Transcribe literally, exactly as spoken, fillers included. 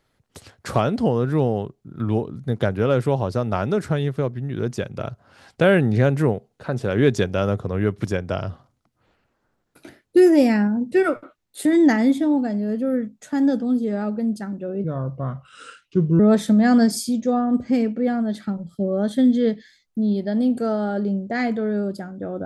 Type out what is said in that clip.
传统的这种逻那感觉来说，好像男的穿衣服要比女的简单，但是你看这种看起来越简单的，可能越不简单。对的呀，就是其实男生我感觉就是穿的东西要更讲究一点儿吧，就比如说什么样的西装配不一样的场合，甚至你的那个领带都是有讲究的。